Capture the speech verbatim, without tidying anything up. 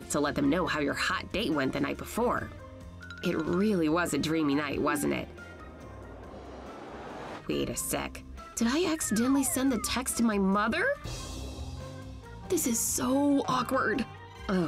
to let them know how your hot date went the night before. It really was a dreamy night, wasn't it? Wait a sec. Did I accidentally send the text to my mother? This is so awkward. Ugh.